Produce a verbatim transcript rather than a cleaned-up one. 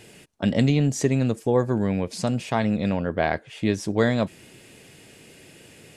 An Indian sitting in the floor of a room with sun shining in on her back. She is wearing a